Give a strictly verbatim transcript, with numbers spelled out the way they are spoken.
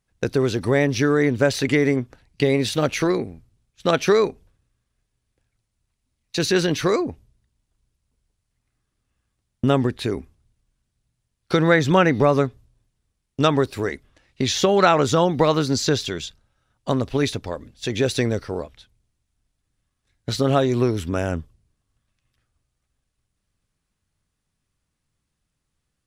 that there was a grand jury investigating Gaines. It's not true. It's not true. It just isn't true. Number two, couldn't raise money, brother. Number three, he sold out his own brothers and sisters on the police department, suggesting they're corrupt. That's not how you lose, man.